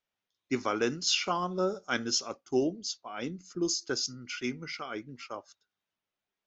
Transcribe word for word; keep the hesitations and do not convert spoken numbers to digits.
Die Valenzschale eines Atoms beeinflusst dessen chemische Eigenschaft.